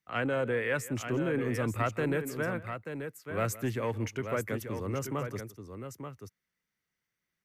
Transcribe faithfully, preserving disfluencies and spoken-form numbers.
Einer der ersten Stunde in unserem Partnernetzwerk, was dich auch ein Stück weit ganz besonders macht, ist